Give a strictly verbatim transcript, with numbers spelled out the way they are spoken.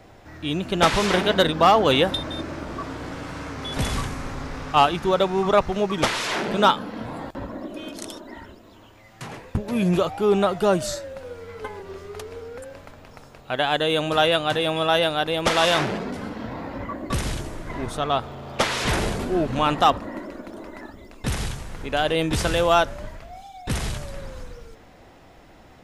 Ini kenapa mereka dari bawah ya? Ah, itu ada beberapa mobil. Kena. Wih, nggak kena guys. Ada ada yang melayang, ada yang melayang, ada yang melayang. Uh, salah. Uh, mantap. Tidak ada yang bisa lewat.